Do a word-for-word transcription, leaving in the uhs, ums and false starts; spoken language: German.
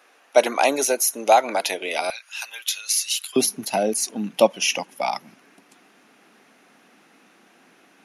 Bei dem eingesetzten Wagenmaterial handelte es sich größtenteils um Doppelstockwagen.